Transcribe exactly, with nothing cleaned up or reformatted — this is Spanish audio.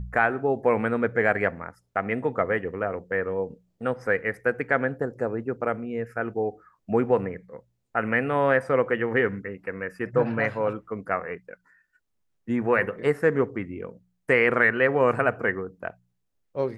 calvo por lo menos me pegaría más. También con cabello, claro, pero no sé, estéticamente el cabello para mí es algo muy bonito. Al menos eso es lo que yo veo en mí, que me siento mejor con cabello. Y bueno, Ok, esa es mi opinión. Te relevo ahora la pregunta. ok.